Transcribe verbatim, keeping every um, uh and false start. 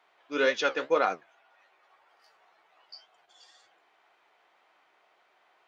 durante a temporada.